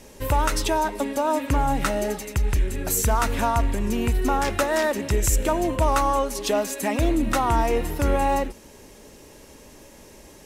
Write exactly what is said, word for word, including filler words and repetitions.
Foxtrot above my head, a sock hop beneath my bed, a disco ball's just hanging by a thread.